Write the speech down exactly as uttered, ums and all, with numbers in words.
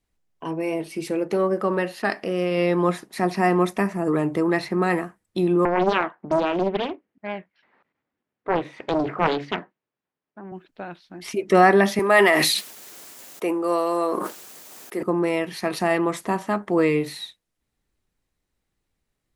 A ver, si solo tengo que comer sa- eh, mos- salsa de mostaza durante una semana y luego ya día libre, eh, pues elijo esa. La mostaza. Si todas las semanas tengo que comer salsa de mostaza, pues